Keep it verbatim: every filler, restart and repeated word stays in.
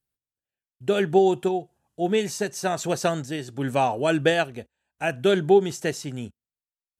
Dolbeauto, au mille sept cent soixante-dix boulevard Walberg, à Dolbeau-Mistassini.